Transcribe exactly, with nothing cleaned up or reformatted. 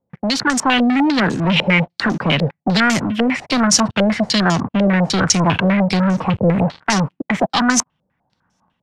Hvis man så alligevel vil have to katte, hvad, hvad skal man så spørge sig selv om, når man sidder og tænker, at det er en kat med? Altså, og man